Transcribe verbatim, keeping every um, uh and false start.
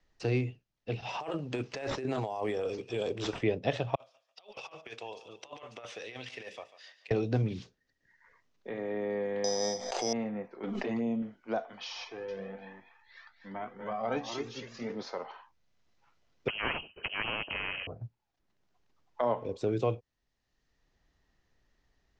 زي الحرب بتاعت سيدنا معاوية ابن سفيان، آخر حرب، أول حرب يعتبر بقى في أيام الخلافة، كان قدام مين؟ آه كانت قدام، لا مش آه ما ما قريتش فيه كتير بصراحة. اه. بسبب إيطاليا.